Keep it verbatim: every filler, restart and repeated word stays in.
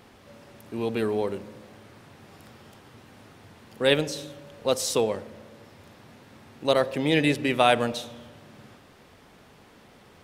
You will be rewarded. Ravens, let's soar. Let our communities be vibrant.